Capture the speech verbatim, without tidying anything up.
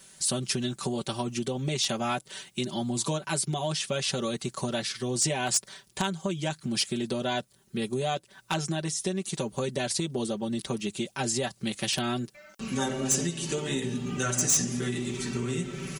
سانچنین که واحدها جدا می شود، این آموزگار از معاش و شرایط کارش راضی است. تنها یک مشکلی دارد. میگوید از نرسیدن کتاب‌های درسی با زبان تاجیکی اذیت میکشند. در مسئله کتاب درسی صنفی ابتدایی